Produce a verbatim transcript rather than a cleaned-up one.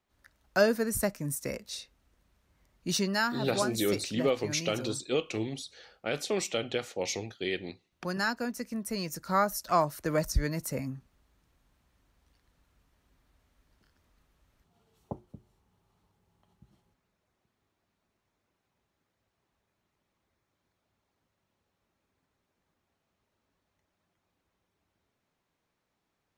over the second stitch. You should now have Lassen Sie uns lieber vom Stand des Irrtums als vom Stand der Forschung reden. We're now going to continue to cast off the rest of your knitting.